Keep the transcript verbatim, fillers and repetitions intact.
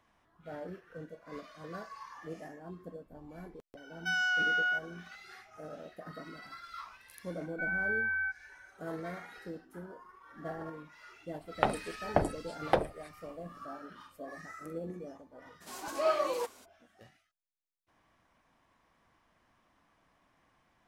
baik untuk anak-anak di dalam, terutama di dalam pendidikan eh, keagamaan. Mudah-mudahan anak, cucu, dan yang kita titipkan menjadi anak yang soleh dan soleh. Amin ya rabbal alamin.